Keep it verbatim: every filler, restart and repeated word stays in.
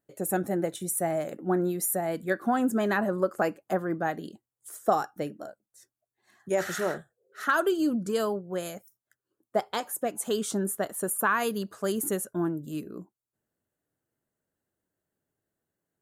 to something that you said when you said your coins may not have looked like everybody thought they looked. Yeah, for sure. How do you deal with the expectations that society places on you?